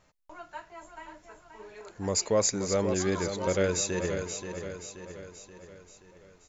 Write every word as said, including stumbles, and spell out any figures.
москва слезам не верит вторая серия